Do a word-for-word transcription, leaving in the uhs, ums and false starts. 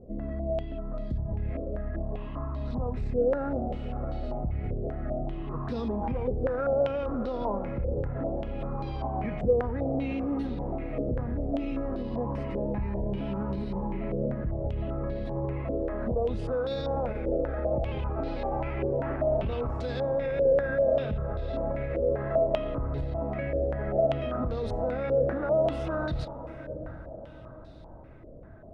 Closer, we're coming closer, Lord. You're drawing me, drawing me next to you. Closer, closer, closer, closer.